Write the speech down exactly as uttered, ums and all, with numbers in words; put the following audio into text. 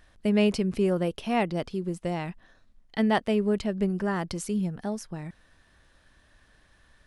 They made him feel they cared that he was there, and that they would have been glad to see him elsewhere.